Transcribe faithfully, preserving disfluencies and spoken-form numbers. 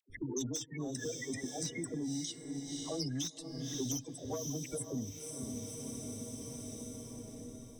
Et documentaire côté anti-économie, injuste et de surcroît non personnel.